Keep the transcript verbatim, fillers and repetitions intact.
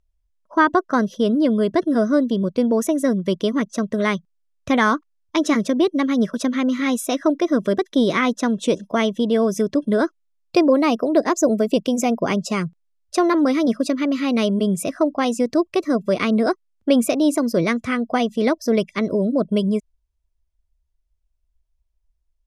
Khoa Bắc còn khiến nhiều người bất ngờ hơn vì một tuyên bố xanh rờn về kế hoạch trong tương lai. Theo đó, anh chàng cho biết năm hai nghìn không trăm hai mươi hai sẽ không kết hợp với bất kỳ ai trong chuyện quay video YouTube nữa. Tuyên bố này cũng được áp dụng với việc kinh doanh của anh chàng. Trong năm mới hai nghìn không trăm hai mươi hai này mình sẽ không quay YouTube kết hợp với ai nữa. Mình sẽ đi xong rồi lang thang quay vlog du lịch ăn uống một mình như